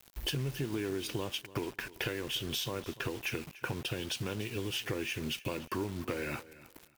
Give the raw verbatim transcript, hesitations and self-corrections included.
Timothy Leary's last book, Chaos and Cyberculture, contains many illustrations by Brummbaer.